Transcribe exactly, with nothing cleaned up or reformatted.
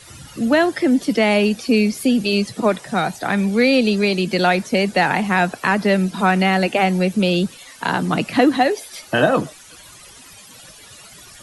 Welcome today to Seaview's podcast. I'm really, really delighted that I have Adam Parnell again with me, uh, my co-host. Hello.